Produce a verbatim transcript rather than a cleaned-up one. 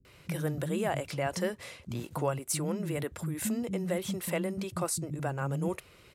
Grin-Brea erklärte, die Koalition werde prüfen, in welchen Fällen die Kostenübernahme notwendig